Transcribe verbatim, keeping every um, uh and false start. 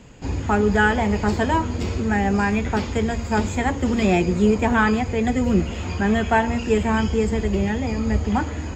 පළු දාලා ඇඟ කසලා මාන්නයට පත් වෙන සංශයනක් තිබුණේ. ඒයි ජීවිත හානියක් වෙන්න තිබුණේ. මම ඒ පාර මේ පියසහන් පියසට ගෙනල්ලා එම් මැතුමා